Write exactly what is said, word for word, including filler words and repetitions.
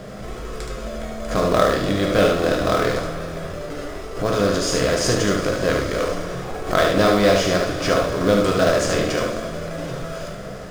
Come on, Mario, you do better than that, Mario. What did I just say? I said you were better. There we go. Alright, now we actually have to jump. Remember that is how you jump.